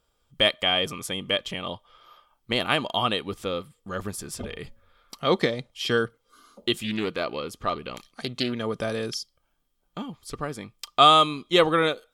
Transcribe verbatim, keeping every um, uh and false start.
bet guys on the same bet channel. Man, I'm on it with the references today. Okay, sure. If you knew what that was, probably don't. I do know what that is. Oh, surprising. Um, yeah, we're gonna